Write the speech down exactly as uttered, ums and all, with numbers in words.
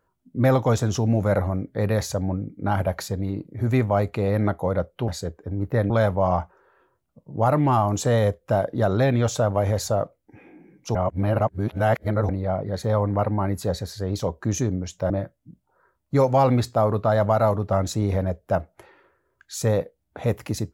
melkoisen sumuverhon edessä mun nähdäkseni. Hyvin vaikea ennakoida tuossa, että miten tulevaa. Varmaan on se, että jälleen jossain vaiheessa ja, ja se on varmaan itse asiassa se iso kysymys. Me jo valmistaudutaan ja varaudutaan siihen, että se hetki sitten